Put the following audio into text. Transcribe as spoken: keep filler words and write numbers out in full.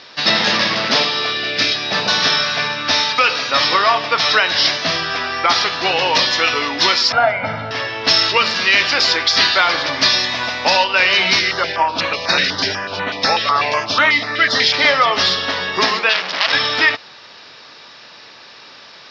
The number of the French that at Waterloo were slain was near to sixty thousand, all laid upon the plain of our brave British heroes, who then